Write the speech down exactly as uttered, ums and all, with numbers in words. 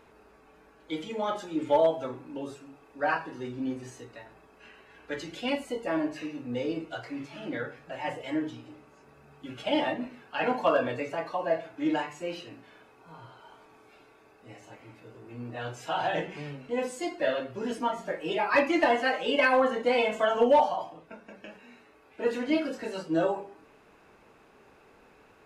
If you want to evolve the most rapidly, you need to sit down. But you can't sit down until you've made a container that has energy in it. You can. I don't call that meditation, I call that relaxation. Oh, yes, I can feel the wind outside. Mm. You know, sit there, like Buddhist monks for eight hours. I did that, I sat eight hours a day in front of the wall. But it's ridiculous because there's no